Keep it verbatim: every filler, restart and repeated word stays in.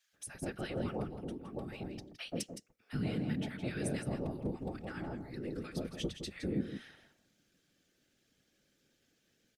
websites, I believe one point to one point eight million Metro viewers, the other one pulled one point nine, really close push to two.